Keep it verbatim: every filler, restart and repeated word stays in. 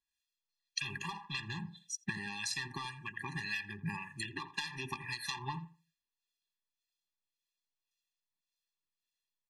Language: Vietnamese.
thử thách mình á, để uh, xem coi mình có thể làm được uh, những động tác như vậy hay không á.